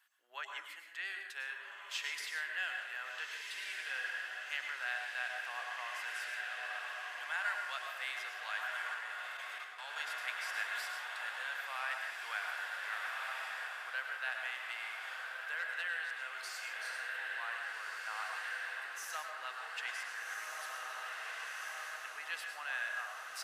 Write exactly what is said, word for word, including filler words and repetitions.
what you can do to chase your unknown, you know, to continue to hammer that, that thought process, you know, no matter what phase of life you are in, you can always take steps to identify and go after your unknown, whatever that may be. There, there is no excuse for why you are not, in some level, chasing your dreams. And we just want to um,